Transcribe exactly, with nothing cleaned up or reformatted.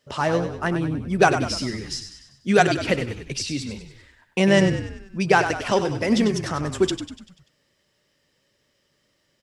pile. I mean, you got to be serious. You got to be kidding me. Excuse me. And then we got the Kelvin Benjamin's comments, which